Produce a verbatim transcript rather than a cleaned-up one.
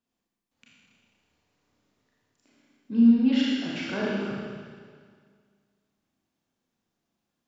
мимимишки очкарик